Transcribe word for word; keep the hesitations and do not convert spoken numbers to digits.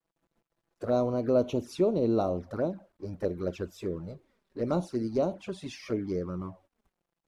Tra una glaciazione e l'altra, interglaciazioni, le masse di ghiaccio si scioglievano.